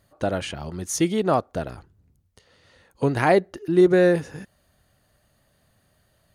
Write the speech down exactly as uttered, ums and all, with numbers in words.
Show mit Sigi Notterer. Und heute, liebe